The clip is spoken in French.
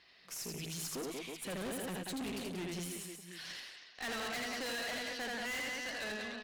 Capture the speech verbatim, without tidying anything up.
du disco s'adresse à tous les troubles dix. Alors, elle, elle s'adresse euh,